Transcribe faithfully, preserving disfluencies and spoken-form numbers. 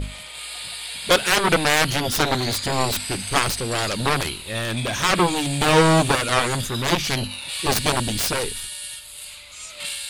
But I would imagine some of these tools could cost a lot of money. And how do we know that our information is going to be safe?